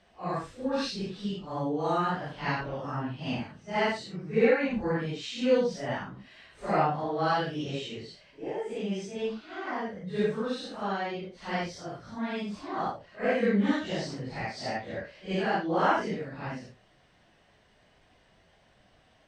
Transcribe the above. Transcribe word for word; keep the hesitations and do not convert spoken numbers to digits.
are forced to keep a lot of capital on hand. That's very important. It shields them from a lot of the issues. The other thing is they have diversified types of clientele, right? They're not just in the tech sector. They've got lots of different kinds of